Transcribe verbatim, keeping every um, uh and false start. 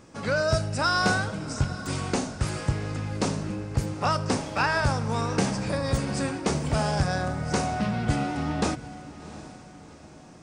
Good times, but the bad ones came too fast.